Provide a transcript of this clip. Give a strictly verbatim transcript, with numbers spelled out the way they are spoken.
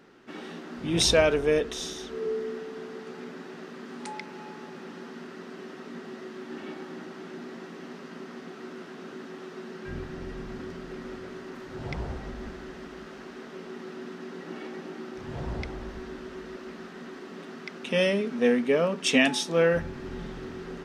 use out of it. Okay, there you go. Chancellor.